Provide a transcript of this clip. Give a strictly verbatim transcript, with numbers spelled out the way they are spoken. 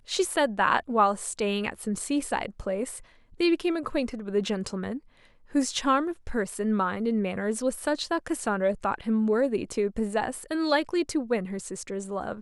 She said that, while staying at some seaside place, they became acquainted with a gentleman, whose charm of person, mind, and manners was such that Cassandra thought him worthy to possess and likely to win her sister's love.